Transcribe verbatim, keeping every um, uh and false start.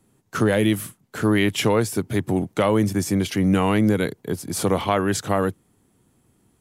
creative career choice that people go into this industry knowing that it, it's, it's sort of high risk, high return?